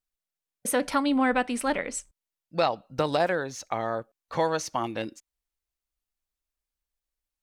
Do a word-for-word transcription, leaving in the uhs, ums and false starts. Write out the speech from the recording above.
So tell me more about these letters. Well, the letters are correspondence